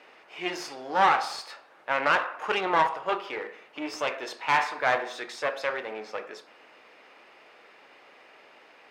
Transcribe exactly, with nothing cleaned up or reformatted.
his lust, and I'm not putting him off the hook here. He's like this passive guy that just accepts everything. He's like this.